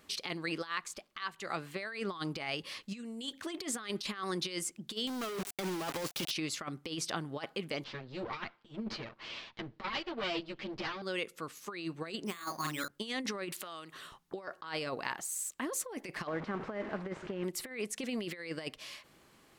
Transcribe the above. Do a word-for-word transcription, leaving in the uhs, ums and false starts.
and relaxed after a very long day. Uniquely designed challenges, game modes, and levels to choose from based on what adventure you are into. And by the way, you can download it for free right now on your Android phone or iOS. I also like the color template of this game. It's very, it's giving me very like